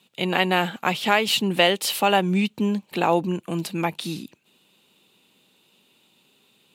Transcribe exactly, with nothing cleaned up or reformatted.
in einer archaischen Welt voller Mythen, Glauben und Magie.